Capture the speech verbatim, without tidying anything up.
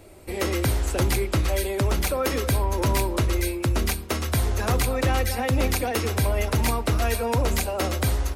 संगीत खड़े तोड़ मोरे घबरा झन कर मैं भरोसा